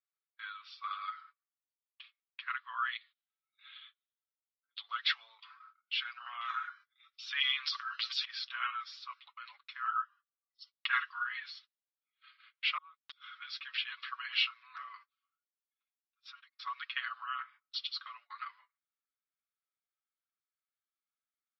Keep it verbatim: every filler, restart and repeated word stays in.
is uh, category, intellectual, genre, scenes, urgency, status, supplemental categories, shot. This gives you information of the settings on the camera. Let's just go to one of them.